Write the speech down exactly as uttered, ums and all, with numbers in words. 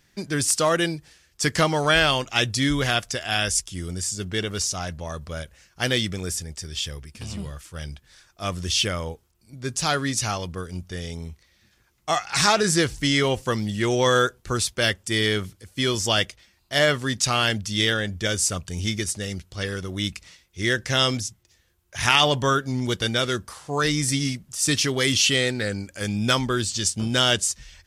They're starting to come around. I do have to ask you, and this is a bit of a sidebar, but I know you've been listening to the show because mm-hmm. you are a friend of the show. The Tyrese Halliburton thing, are, how does it feel from your perspective? It feels like every time De'Aaron does something, he gets named Player of the Week. Here comes Halliburton with another crazy situation and, and numbers just nuts.